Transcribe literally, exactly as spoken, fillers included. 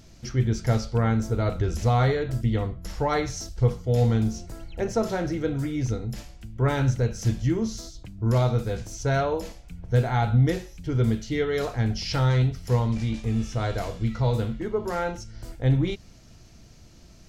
which we discuss brands that are desired beyond price, performance, and sometimes even reason. Brands that seduce rather than sell, that add myth to the material and shine from the inside out. We call them Überbrands, and we